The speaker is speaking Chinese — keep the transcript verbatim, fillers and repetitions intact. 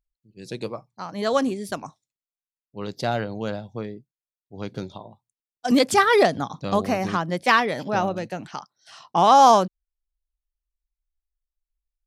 我觉得这个吧。好，你的问题是什么？我的家人未来会不会更好啊？哦，你的家人哦 ，OK， 好，你的家人未来会不会更好？哦。